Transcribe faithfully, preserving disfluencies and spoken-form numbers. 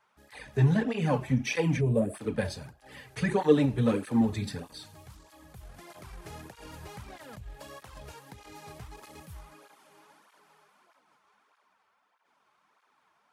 Then let me help you change your life for the better. Click on the link below for more details.